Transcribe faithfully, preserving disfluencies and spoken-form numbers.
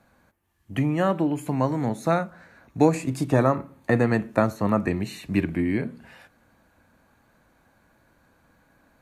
Dünya dolusu malın olsa boş iki kelam edemedikten sonra demiş bir büyüğü.